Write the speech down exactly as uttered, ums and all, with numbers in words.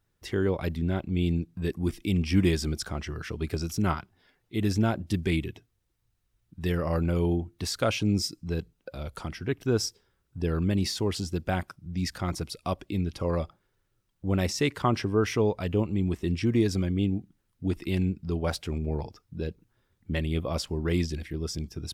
material, I do not mean that within Judaism it's controversial, because it's not. It is not debated. There are no discussions that uh, contradict this. There are many sources that back these concepts up in the Torah. When I say controversial, I don't mean within Judaism, I mean within the Western world that many of us were raised in. If you're listening to this